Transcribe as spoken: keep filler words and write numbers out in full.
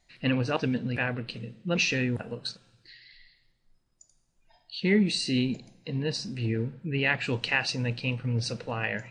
and it was ultimately fabricated. Let me show you what that looks like. Here you see in this view the actual casting that came from the supplier.